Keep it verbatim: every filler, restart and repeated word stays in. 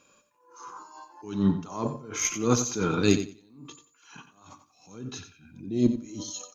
Und da beschloss der Regent: Ab heute lebe ich